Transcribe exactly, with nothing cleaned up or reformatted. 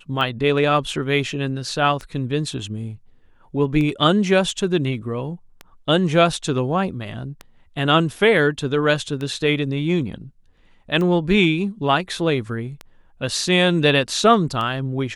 my daily observation in the South convinces me, will be unjust to the Negro, unjust to the white man, and unfair to the rest of the state in the Union, and will be, like slavery, a sin that at some time we